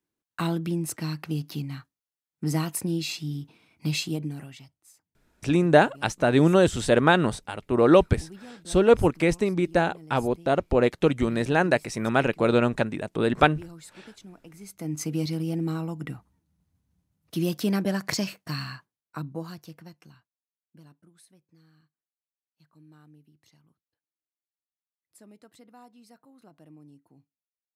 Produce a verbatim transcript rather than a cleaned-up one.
albínská květina, vzácnější než jednorožec. Linda hasta de uno de sus hermanos, Arturo López, solo porque éste invita a votar por Héctor Yunes Landa, que si no mal recuerdo era un candidato del P A N. Jehož skutečnou existenci věřil jen málo kdo. Květina byla křehká a bohatě kvetla. Byla průsvitná jako mámivý přelud. Co mi to předvádíš za kouzla, Permoníku?